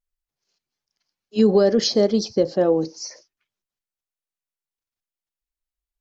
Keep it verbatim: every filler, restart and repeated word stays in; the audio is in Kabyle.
Yugar ucerrig tafawet.